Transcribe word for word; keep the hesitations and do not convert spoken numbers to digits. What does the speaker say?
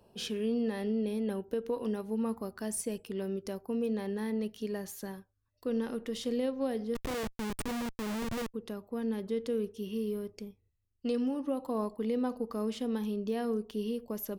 ishirini na nne na upepo unavuma kwa kasi ya kilomita kumi na nane kila saa. Kuna utoshelevu wa joto wa msimu, kwa hivyo kutakuwa na joto wiki hii yote. Ni murwa kwa wakulima kukausha mahindi yao wiki hii kwa sababu